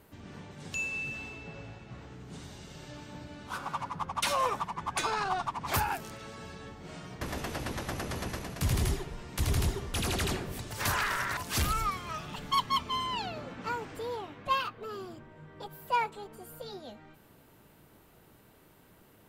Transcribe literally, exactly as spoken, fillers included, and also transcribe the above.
Good to see you.